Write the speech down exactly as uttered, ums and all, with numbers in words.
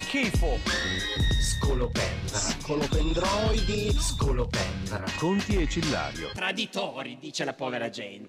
Schifo. Scolopendra. Scolopendroidi. Scolopendra. Conti e Cillario. Traditori, dice la povera gente.